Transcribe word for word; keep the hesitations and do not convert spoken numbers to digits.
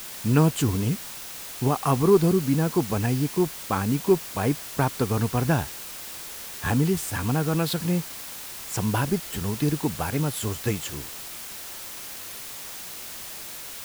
नचुहुने वा अवरोधहरू बिनाको बनाइएको पानीको पाइप प्राप्त गर्नुपर्दा हामीले सामना गर्न सक्ने सम्भावित चुनौतीहरूको बारेमा सोच्दैछु।